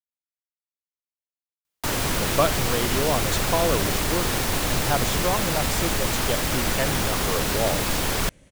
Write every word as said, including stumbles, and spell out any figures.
The button radio on his collar was working and had a strong enough signal to get through any number of walls.